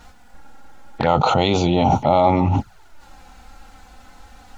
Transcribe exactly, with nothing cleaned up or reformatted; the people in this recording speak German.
Ja, crazy. Ähm,